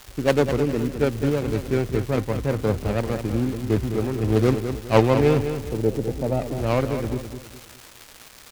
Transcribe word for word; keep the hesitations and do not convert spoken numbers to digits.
Sigado por un delito de agresión sexual por cierto, la Guardia Civil de Montevideo a un hombre sobre el que estaba una orden de